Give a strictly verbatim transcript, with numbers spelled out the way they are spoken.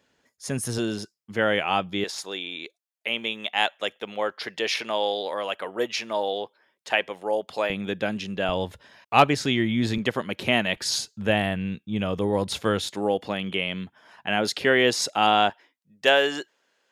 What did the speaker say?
since this is very obviously aiming at like the more traditional or like original type of role playing, the Dungeon Delve, obviously you're using different mechanics than, you know, the world's first role playing game. And I was curious, uh, does